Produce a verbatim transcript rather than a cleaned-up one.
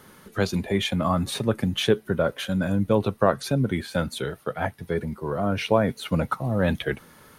presentation on silicon chip production and built a proximity sensor for activating garage lights when a car entered.